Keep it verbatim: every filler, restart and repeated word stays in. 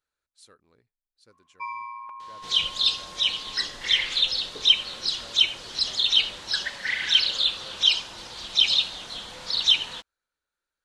Certainly, said the German.